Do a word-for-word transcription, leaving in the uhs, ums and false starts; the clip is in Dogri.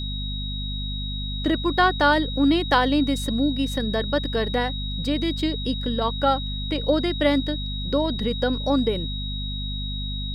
त्रिपुटा ताल उ'नें तालें दे समूह् गी संदर्भत करदा ऐ जेह्‌दे च इक लौह्‌का ते ओह्‌दे परैंत्त दो धृतम होंदे न।